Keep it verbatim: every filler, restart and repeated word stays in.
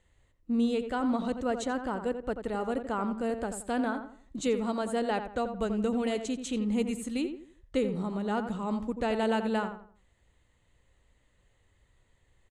मी एका महत्त्वाच्या कागदपत्रावर काम करत असताना जेव्हा माझा लॅपटॉप बंद होण्याची चिन्हे दिसली, तेव्हा मला घाम फुटायला लागला.